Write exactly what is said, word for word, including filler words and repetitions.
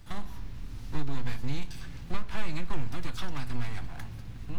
เอ้าเบื่อแบบนี้แล้วถ้าอย่างนั้นคนอื่นเขาจะเข้ามาทำไมอ่ะหมอ